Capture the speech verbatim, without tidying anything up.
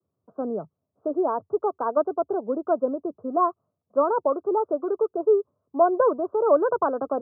ଶୁଣିଅ, ସେହି ଆର୍ଥିକ କାଗଜପତ୍ର ଗୁଡ଼ିକ ଯେମିତି ଥିଲା, ଜଣା ପଡ଼ୁଥିଲା ସେଗୁଡ଼ିକୁ କେହି ମନ୍ଦ ଉଦ୍ଦେଶ୍ୟରେ ଓଲଟ ପାଲଟ କରି